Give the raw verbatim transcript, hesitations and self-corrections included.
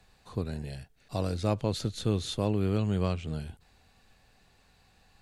chorenie. Ale zápal srdcového svalu je veľmi vážne.